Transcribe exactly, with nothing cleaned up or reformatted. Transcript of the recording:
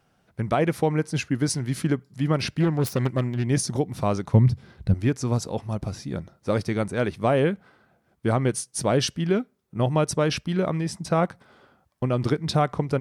Wenn beide vor dem letzten Spiel wissen, wie viele, wie man spielen muss, damit man in die nächste Gruppenphase kommt, dann wird sowas auch mal passieren. Sage ich dir ganz ehrlich, weil wir haben jetzt zwei Spiele, nochmal zwei Spiele am nächsten Tag und am dritten Tag kommt dann